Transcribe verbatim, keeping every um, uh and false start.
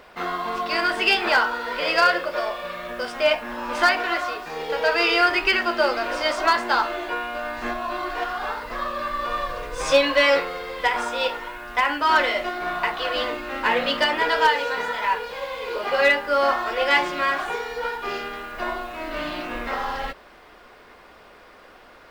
地球の資源には限りがあること、そしてリサイクルし再び利用できることを学習しました。新聞、雑誌、段ボール、空き瓶、アルミ缶などがありましたらご協力をお願いします。